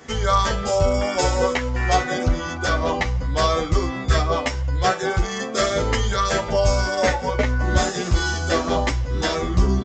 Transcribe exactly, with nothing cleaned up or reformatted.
Mi amor, Margarita, my luna, Margarita, mi amor, Margarita, my luna.